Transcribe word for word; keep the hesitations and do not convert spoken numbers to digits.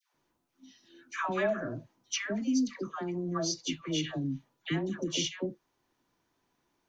However, Germany's declining war situation meant that the ship